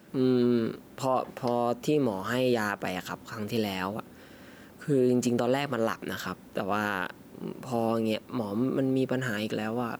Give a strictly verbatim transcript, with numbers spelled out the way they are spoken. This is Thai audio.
อืมพอพอที่หมอให้ยาไปอะครับครั้งที่แล้วอะคือจริงๆตอนแรกมันหลับนะครับแต่ว่าพอเงี้ยหมอมันมีปัญหาอีกแล้วว่า